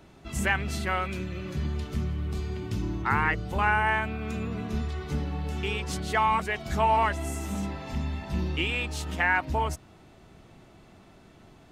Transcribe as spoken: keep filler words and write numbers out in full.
Exemption. I planned each charted course, each careful